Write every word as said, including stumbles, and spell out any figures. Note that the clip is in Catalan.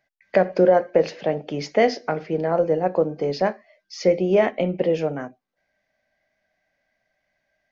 Capturat pels franquistes al final de la contesa seria empresonat.